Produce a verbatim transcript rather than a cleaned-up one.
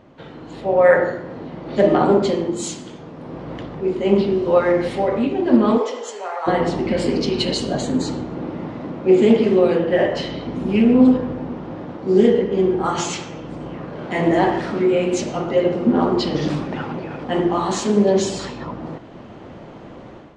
for the mountains. We thank you, Lord, for even the mountains in our lives because they teach us lessons. We thank you, Lord, that you live in us, and that creates a bit of a mountain, an awesomeness,